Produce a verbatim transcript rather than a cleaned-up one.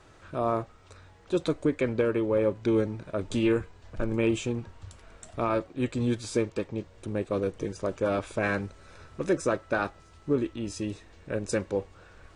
Uh, just a quick and dirty way of doing a gear animation. Uh, you can use the same technique to make other things like a fan or things like that. Really easy and simple.